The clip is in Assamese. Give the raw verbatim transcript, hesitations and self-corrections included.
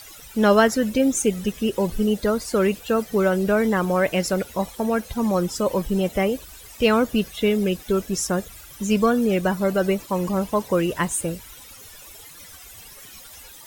নৱাজুদ্দিন ছিদ্দিকী অভিনীত চৰিত্ৰ পুৰন্দৰ নামৰ এজন অসমৰ্থ মঞ্চ অভিনেতাই তেওঁৰ পিতৃৰ মৃত্যুৰ পিছত জীৱন নিৰ্বাহৰ বাবে সংঘৰ্ষ কৰি আছে।